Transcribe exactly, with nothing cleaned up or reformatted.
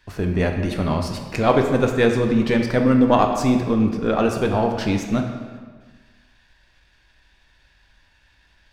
Filmwerten, gehe ich von aus. Ich glaube jetzt nicht, dass der so die James Cameron-Nummer abzieht und äh, alles über den Haufen schießt, ne?